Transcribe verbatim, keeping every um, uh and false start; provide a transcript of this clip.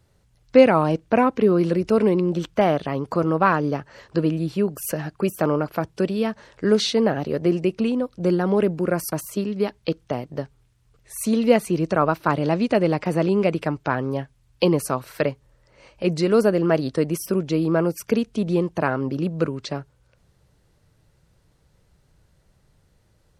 Però è proprio il ritorno in Inghilterra, in Cornovaglia, dove gli Hughes acquistano una fattoria, lo scenario del declino dell'amore burrasco a Silvia e Ted. Silvia si ritrova a fare la vita della casalinga di campagna e ne soffre. È gelosa del marito e distrugge i manoscritti di entrambi, li brucia.